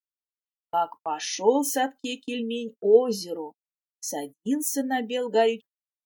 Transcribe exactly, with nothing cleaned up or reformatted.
Как пошел Садке Кельмень озеру, садился на бел горючий